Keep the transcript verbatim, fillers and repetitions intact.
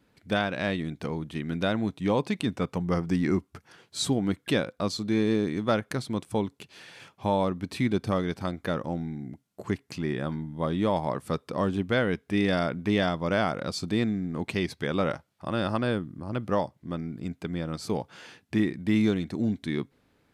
där är ju inte O G. Men däremot, jag tycker inte att de behövde ge upp så mycket. Alltså det verkar som att folk har betydligt högre tankar om Quickley än vad jag har. För att R J Barrett, det är, det är vad det är. Alltså det är en okej spelare. Han är, han är, han är bra, men inte mer än så. Det, det gör inte ont att ge upp.